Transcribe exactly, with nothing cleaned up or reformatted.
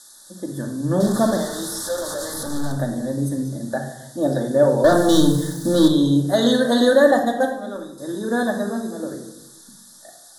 Porque yo nunca me he visto, nunca me he visto en una cañera de Cenicienta, ni el Rey León, ni, ni el, libro, el libro de las selvas sí me lo vi, el libro de las selvas sí me lo vi.